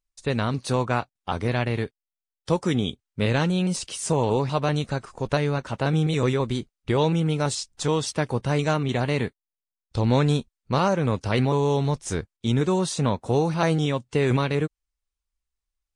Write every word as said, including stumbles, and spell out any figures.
して難聴が挙げられる。特に、メラニン色素を大幅に欠く個体は片耳及び、両耳が失調した個体が見られる。共に、マールの体毛を持つ、犬同士の交配によって生まれる。